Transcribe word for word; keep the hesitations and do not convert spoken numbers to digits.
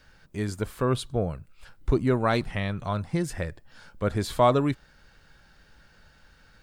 is the firstborn. Put your right hand on his head. But his father refused.